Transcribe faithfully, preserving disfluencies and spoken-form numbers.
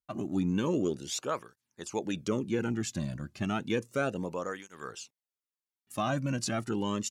Not what we know we'll discover. It's what we don't yet understand or cannot yet fathom about our universe. Five minutes after launch,